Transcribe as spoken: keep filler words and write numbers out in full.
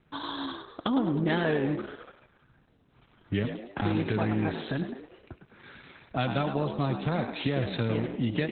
Oh no. Yep, and uh, uh, that was my tax, yeah, so you get